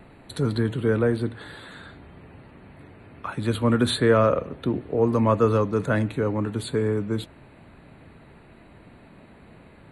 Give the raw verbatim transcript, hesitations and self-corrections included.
Thursday to realize it. I just wanted to say uh, to all the mothers out there, thank you. I wanted to say this.